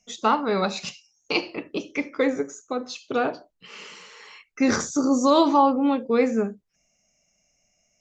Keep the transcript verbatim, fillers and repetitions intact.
Gostava, eu acho que é a única coisa que se pode esperar. Que se resolva alguma coisa.